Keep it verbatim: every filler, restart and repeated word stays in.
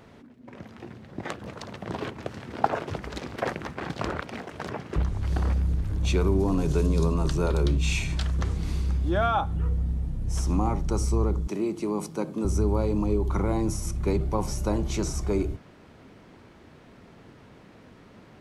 Червоний Данило Назарович. Я! С марта сорок третьего в так называемой украинской повстанческой